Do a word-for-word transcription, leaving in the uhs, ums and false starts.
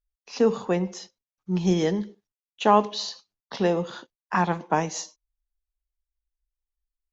lluwchwynt, nghyn, jobs, clywch, arfbais